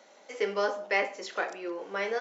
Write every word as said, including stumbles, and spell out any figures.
Symbols best describe you. Minus